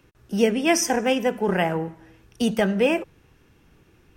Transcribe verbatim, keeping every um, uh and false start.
Hi havia servei de correu, i també